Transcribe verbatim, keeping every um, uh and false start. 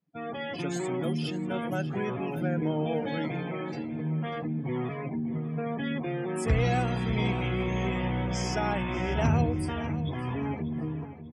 just an ocean of my dribbled memories. Tear me inside out.